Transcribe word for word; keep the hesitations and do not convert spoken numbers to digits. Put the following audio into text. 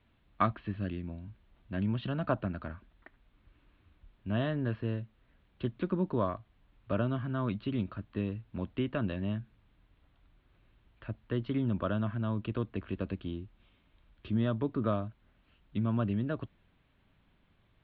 アクセサリーも何も知らなかったんだから。悩んだせい、結局僕はバラの花を一輪買って持っていたんだよね。たった一輪のバラの花を受け取ってくれたとき、君は僕が今まで見たこと